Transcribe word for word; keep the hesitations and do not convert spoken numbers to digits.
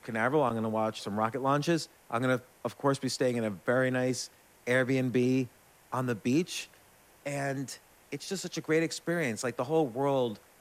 Canaveral. I'm going to watch some rocket launches. I'm going to, of course, be staying in a very nice Airbnb on the beach. And it's just such a great experience. Like, the whole world